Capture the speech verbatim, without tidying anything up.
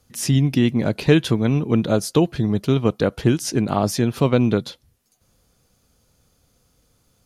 Medizin gegen Erkältungen und als Dopingmittel wird der Pilz in Asien verwendet.